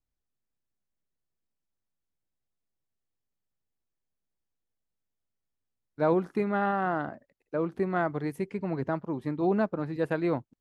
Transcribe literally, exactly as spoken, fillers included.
La última, la última, porque sí que como que están produciendo una, pero no sé si ya salió.